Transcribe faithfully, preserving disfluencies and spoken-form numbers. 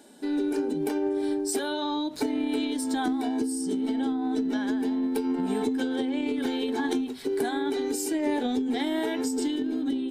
So please don't sit on my ukulele, honey. Come and settle next to me.